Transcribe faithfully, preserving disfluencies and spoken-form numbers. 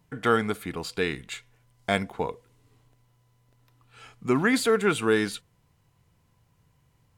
during the fetal stage." End quote. The researchers raised